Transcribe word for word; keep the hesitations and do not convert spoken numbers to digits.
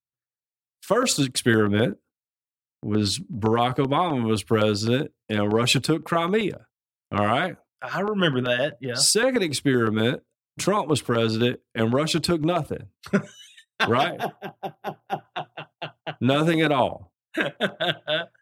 First experiment was Barack Obama was president and Russia took Crimea. All right. I remember that. Yeah. Second experiment, Trump was president and Russia took nothing. Right? Nothing at all.